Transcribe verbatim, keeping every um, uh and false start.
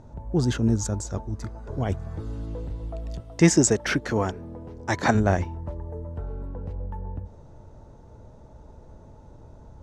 uzisho nezizathu zakho ukuthi why. This is a tricky one, I can't lie.